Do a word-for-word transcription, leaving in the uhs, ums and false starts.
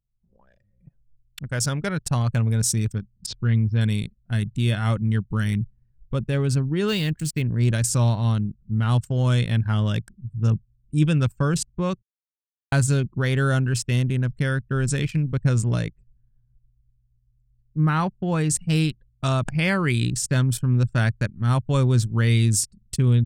Okay, so I'm going to talk and I'm going to see if it springs any idea out in your brain. But there was a really interesting read I saw on Malfoy and how like the even the first book has a greater understanding of characterization because like Malfoy's hate of Harry stems from the fact that Malfoy was raised to